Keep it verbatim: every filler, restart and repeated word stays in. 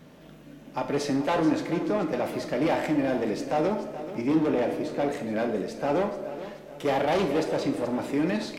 a presentar un escrito ante la Fiscalía General del Estado pidiéndole al Fiscal General del Estado que a raíz de estas informaciones